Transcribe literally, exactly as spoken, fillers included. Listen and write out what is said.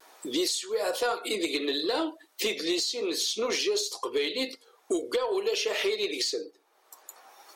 Di teswiɛt-a ideg nella tidlisin n tesnujya s teqbaylit ugaɣ ulac aḥiri deg-sent.